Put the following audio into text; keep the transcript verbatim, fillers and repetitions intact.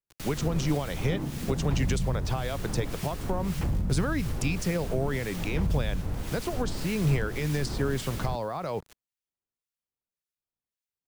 which ones you want to hit, which ones you just want to tie up and take the puck from. There's a very detail-oriented game plan. That's what we're seeing here in this series from Colorado.